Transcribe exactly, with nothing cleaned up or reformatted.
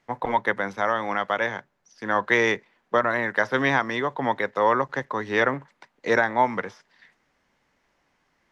como que pensaron en una pareja, sino que, bueno, en el caso de mis amigos, como que todos los que escogieron eran hombres.